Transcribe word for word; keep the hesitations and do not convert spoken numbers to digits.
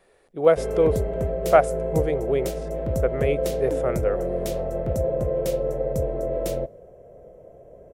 It was those fast-moving wings that made the thunder.